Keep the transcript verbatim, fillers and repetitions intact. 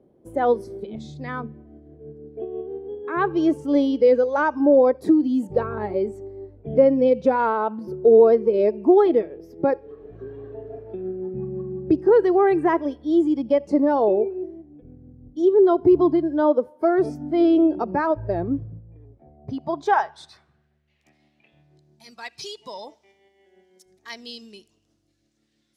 sells fish. Now, obviously, there's a lot more to these guys than their jobs or their goiters. But because they weren't exactly easy to get to know, even though people didn't know the first thing about them, people judged. And by people, I mean me.